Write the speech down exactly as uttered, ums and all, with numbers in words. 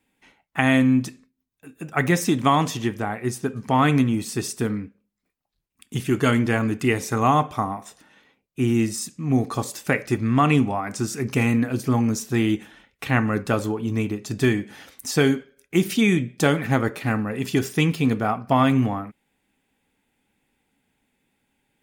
And I guess the advantage of that is that buying a new system, if you're going down the D S L R path, is more cost effective money-wise, as again, as long as the camera does what you need it to do. So if you don't have a camera, if you're thinking about buying one,